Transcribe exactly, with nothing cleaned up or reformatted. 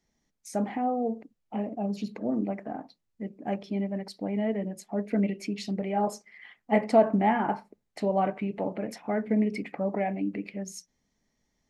somehow I, I was just born like that. It, I can't even explain it, and it's hard for me to teach somebody else. I've taught math to a lot of people, but it's hard for me to teach programming because